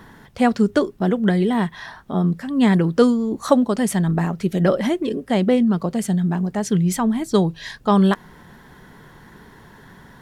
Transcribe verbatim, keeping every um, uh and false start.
theo thứ tự, và lúc đấy là um, các nhà đầu tư không có tài sản đảm bảo thì phải đợi hết những cái bên mà có tài sản đảm bảo người ta xử lý xong hết rồi, còn lại